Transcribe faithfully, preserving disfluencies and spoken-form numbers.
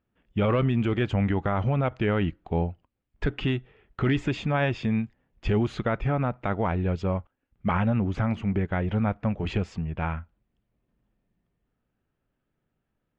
여러 민족의 종교가 혼합되어 있고 특히 그리스 신화의 신 제우스가 태어났다고 알려져 많은 우상 숭배가 일어났던 곳이었습니다.